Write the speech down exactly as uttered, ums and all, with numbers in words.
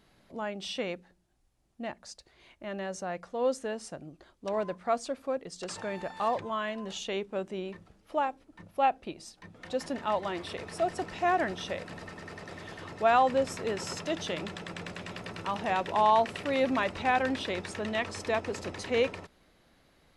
line shape next. And as I close this and lower the presser foot, it's just going to outline the shape of the flap, flap piece, just an outline shape. So it's a pattern shape. While this is stitching, I'll have all three of my pattern shapes. The next step is to take